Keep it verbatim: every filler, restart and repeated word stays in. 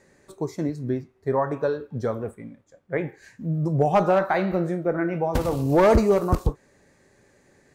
Question is theoretical geography in nature, right? बहुत ज़्यादा time consume करना नहीं, बहुत ज़्यादा वर्ड यू आर नॉट